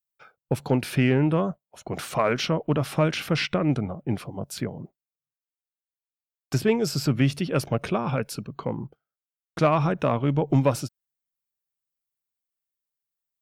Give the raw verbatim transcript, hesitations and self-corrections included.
aufgrund fehlender, aufgrund falscher oder falsch verstandener Informationen. Deswegen ist es so wichtig, erstmal Klarheit zu bekommen. Klarheit darüber, um was es